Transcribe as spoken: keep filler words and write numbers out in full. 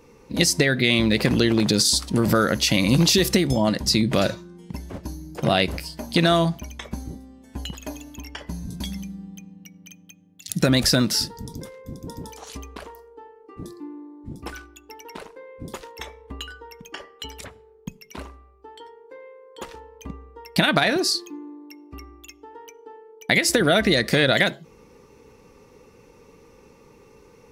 It's their game. They could literally just revert a change if they wanted to, but like, you know, if that makes sense. Can I buy this? I guess theoretically I could. I got